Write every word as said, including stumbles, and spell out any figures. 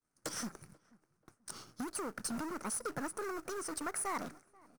YouTube, чемпионат России по настольному теннису Чебоксары.